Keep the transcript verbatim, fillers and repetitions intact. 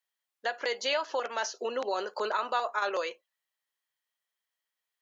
La preĝejo formas unuon kun ambaŭ aloj.